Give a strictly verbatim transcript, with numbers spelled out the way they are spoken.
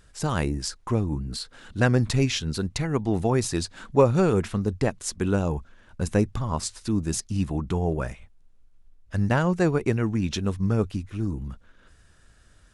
Sighs, groans, lamentations, and terrible voices were heard from the depths below as they passed through this evil doorway. And now they were in a region of murky gloom.